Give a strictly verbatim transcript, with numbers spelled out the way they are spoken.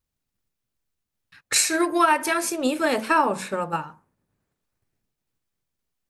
吃过啊，江西米粉也太好吃了吧！